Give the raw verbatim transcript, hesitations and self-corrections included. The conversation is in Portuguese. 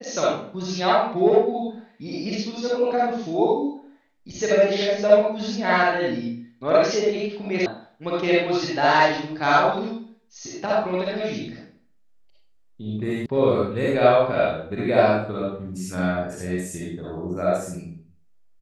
pressão. Cozinhar um pouco, e isso tudo você vai colocar no fogo e você vai deixar isso dar uma cozinhada ali. Na hora que você tem que começar uma cremosidade no caldo, você tá pronta a canjica. Entendi. Pô, legal, cara. Obrigado por me ensinar essa receita. Eu vou usar assim.